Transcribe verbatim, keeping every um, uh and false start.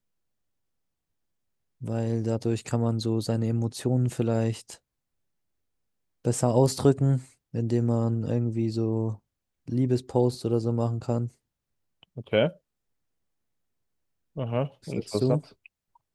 weil dadurch kann man so seine Emotionen vielleicht besser ausdrücken, indem man irgendwie so Liebesposts oder so machen kann. Okay. Aha, Was sagst du? interessant.